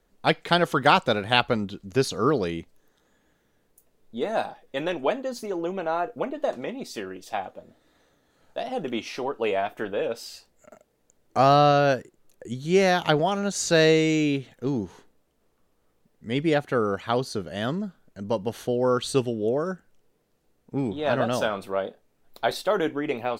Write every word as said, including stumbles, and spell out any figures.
I kind of forgot that it happened this early. Yeah, and then when does the Illuminati... When did that miniseries happen? That had to be shortly after this. Uh, yeah, I wanted to say... Ooh, maybe after House of M, but before Civil War? Ooh, yeah, I don't that know. sounds right. I started reading House